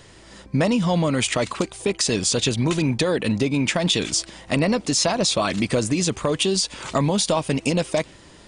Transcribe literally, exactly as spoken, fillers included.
Many homeowners try quick fixes such as moving dirt and digging trenches, and end up dissatisfied because these approaches are most often ineffective.